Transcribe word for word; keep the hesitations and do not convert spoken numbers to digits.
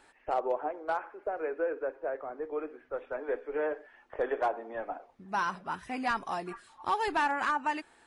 سباهنگ مخصوصا رضا عزتی تهیه‌کننده گل دوست داشتنی رفیق خیلی قدیمی من. به به خیلی هم عالی. آقای برار اول